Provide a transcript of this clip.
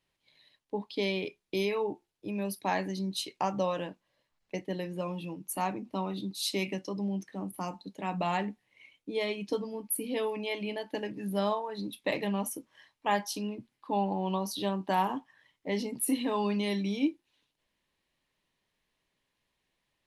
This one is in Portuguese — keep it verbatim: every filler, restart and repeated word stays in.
Porque eu e meus pais, a gente adora ver televisão junto, sabe? Então a gente chega todo mundo cansado do trabalho e aí todo mundo se reúne ali na televisão, a gente pega nosso pratinho com o nosso jantar, a gente se reúne ali.